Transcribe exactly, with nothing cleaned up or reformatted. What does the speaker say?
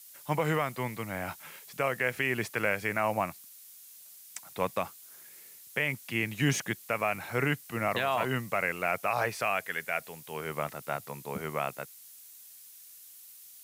onpa hyvän tuntunut ja sitä oikein fiilistelee siinä oman tuota, penkkiin jyskyttävän ryppynarvonsa ympärillä, että ai saakeli, tää tuntuu hyvältä, tää tuntuu hyvältä.